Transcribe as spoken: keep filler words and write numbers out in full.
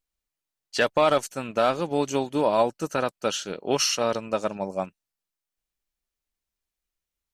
Жапаровдун дагы болжолдуу алты тарапташы Ош шаарында кармалган.